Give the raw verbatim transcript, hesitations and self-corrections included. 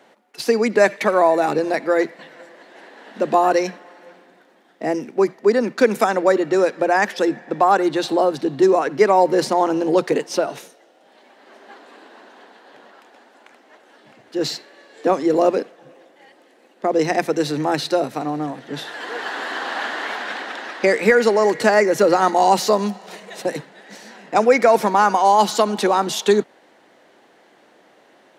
See, we decked her all out. Isn't that great? The body. And we, we didn't couldn't find a way to do it, but actually the body just loves to do get all this on and then look at itself. Just, don't you love it? Probably half of this is my stuff. I don't know. Just Here, here's a little tag that says, I'm awesome. And we go from I'm awesome to I'm stupid.